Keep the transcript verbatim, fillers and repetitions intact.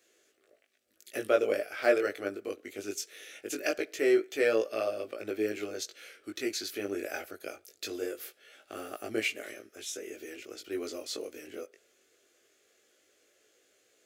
And by the way, I highly recommend the book because it's it's an epic ta tale of an evangelist who takes his family to Africa to live. Uh, a missionary, I should say evangelist, but he was also evangel